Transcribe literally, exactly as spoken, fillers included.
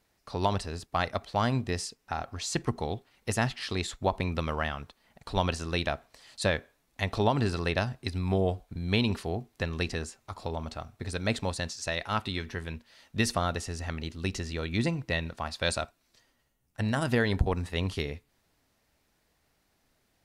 kilometers by applying this uh, reciprocal is actually swapping them around, kilometers a liter. So, and kilometers a liter is more meaningful than liters a kilometer, because it makes more sense to say after you've driven this far, this is how many liters you're using, than vice versa. Another very important thing here,